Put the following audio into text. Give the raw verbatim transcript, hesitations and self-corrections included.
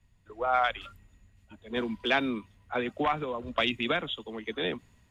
lugar y, y tener un plan adecuado a un país diverso como el que tenemos.